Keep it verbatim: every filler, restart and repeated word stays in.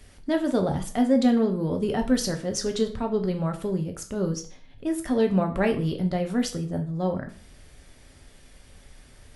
Nevertheless, as a general rule, the upper surface, which is probably more fully exposed, is colored more brightly and diversely than the lower.